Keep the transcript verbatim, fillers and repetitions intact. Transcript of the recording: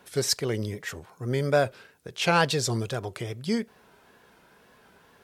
fiscally neutral. Remember, the charges on the double cab ute